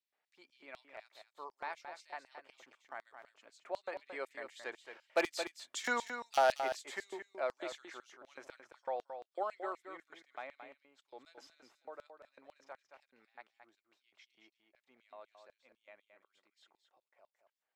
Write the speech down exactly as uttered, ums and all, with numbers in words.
you know, caps for rational statin application for primary prevention. It's a twelve-minute video if you're interested. But it's it's two uh, it's two uh, researchers. One is Doctor Carl Orringer from the University of Miami School of Medicine in Florida, and one is Doctor Kevin Mackey, who's a PhD epidemiologist at Indiana University School of Public Health.